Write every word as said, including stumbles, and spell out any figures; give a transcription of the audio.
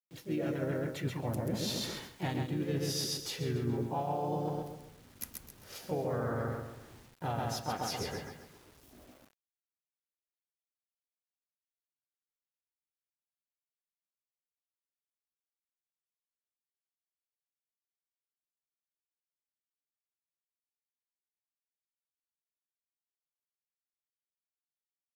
the other two corners, and do this to all four uh, spots here.